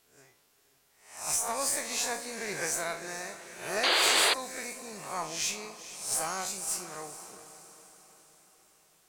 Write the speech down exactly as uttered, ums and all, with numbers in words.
A stalo se, když nad tím byli bezradné, hned přistoupili k ním dva muži v zářícím rouchu.